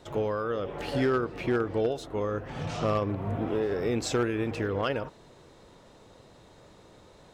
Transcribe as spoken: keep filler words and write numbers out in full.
scorer, a pure, pure goal scorer, um, inserted into your lineup.